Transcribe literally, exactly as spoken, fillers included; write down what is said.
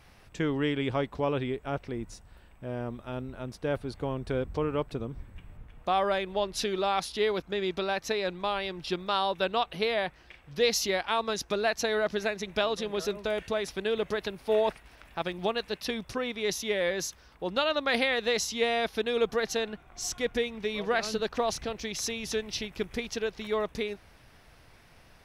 two really high quality athletes, um, and, and Steph is going to put it up to them. Bahrain won two last year with Mimi Belletti and Mariam Jamal. They're not here this year. Almaz Belletti, representing Belgium, was in third place. Fionnuala Britton fourth, having won it the two previous years. Well, none of them are here this year. Fionnuala Britton skipping the rest of the cross-country season. She competed at the European